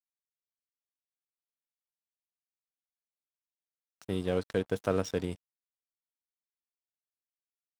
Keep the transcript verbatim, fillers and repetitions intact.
Sí, ya ves que ahorita está la serie.